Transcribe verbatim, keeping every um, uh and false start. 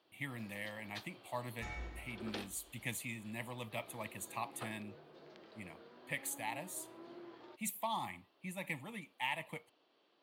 here and there, and I think part of it, Hayden, is because he's never lived up to like his top ten, you know, pick status. He's fine. He's like a really adequate